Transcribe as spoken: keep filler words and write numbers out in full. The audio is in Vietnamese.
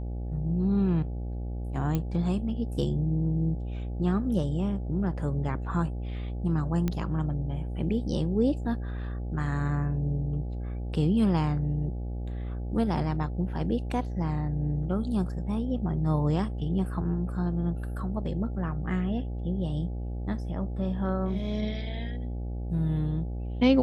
Ừm, Trời, tôi thấy mấy cái chuyện nhóm vậy á, cũng là thường gặp thôi. Nhưng mà quan trọng là mình phải phải biết giải quyết á. Mà kiểu như là với lại là bà cũng phải biết cách là đối nhân xử thế với mọi người á, kiểu như không không, không có bị mất lòng ai á, kiểu vậy nó sẽ ok hơn. À, Ừ. thấy